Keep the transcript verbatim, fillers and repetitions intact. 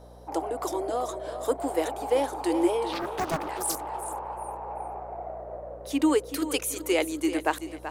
Dans le Grand Nord, recouvert d'hiver, de neige, de glace. Kilou est tout excité à l'idée de partir.